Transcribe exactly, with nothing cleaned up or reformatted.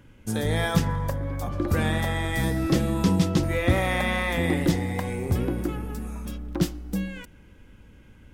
Sam, a brand new game.